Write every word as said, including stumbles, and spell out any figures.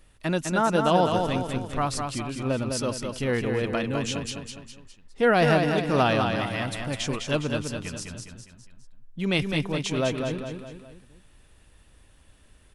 And it's, and not, it's not at all the thing for the prosecutor to let himself be carried away by notions. Here I have Nikolai on my hands with actual evidence against him. You may think what you like of it.